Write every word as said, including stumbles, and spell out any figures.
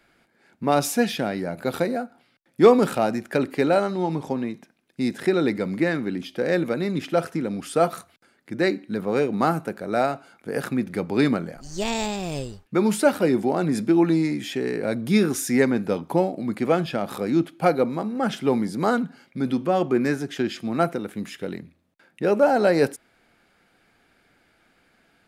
מעשה שהיה כך היה. יום אחד התקלקלה לנו המכונית. היא התחילה לגמגם ולהשתעל, ואני נשלחתי למוסך כדי לברר מה התקלה ואיך מתגברים עליה. ייי! במוסך היבואן הסבירו לי שהגיר סיים את דרכו, ומכיוון שהאחריות פגה ממש לא מזמן, מדובר בנזק של שמונת אלפים שקלים. ירדה עליי